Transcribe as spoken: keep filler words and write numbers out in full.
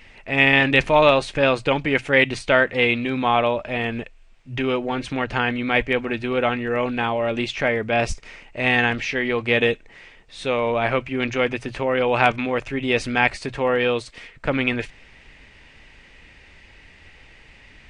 And if all else fails, don't be afraid to start a new model and do it once more time. You might be able to do it on your own now, or at least try your best, and I'm sure you'll get it. So I hope you enjoyed the tutorial. We'll have more three D S Max tutorials coming in the